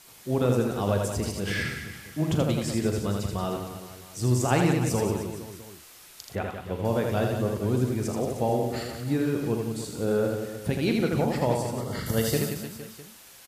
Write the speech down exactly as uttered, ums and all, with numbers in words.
oder sind arbeitstechnisch unterwegs, wie das manchmal so sein soll. Ja, bevor wir gleich über größeres Aufbauspiel und äh, vergebene Torchancen sprechen,